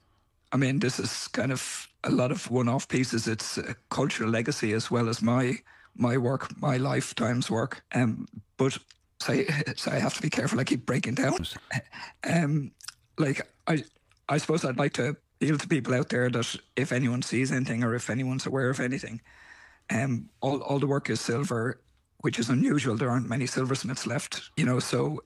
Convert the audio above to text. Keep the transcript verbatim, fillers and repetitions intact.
I mean, this is kind of a lot of one-off pieces. It's a cultural legacy as well as my my work, my lifetime's work. Um, but so I, so I have to be careful. I keep breaking down. Um, like I, I suppose I'd like to appeal to people out there that if anyone sees anything or if anyone's aware of anything, um, all all the work is silver, which is unusual. There aren't many silversmiths left, you know. So